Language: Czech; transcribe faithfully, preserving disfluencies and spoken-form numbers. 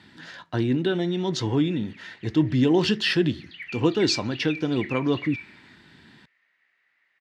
A jinde není moc hojný. Je to bělořit šedý. Tohle je sameček, ten je opravdu takový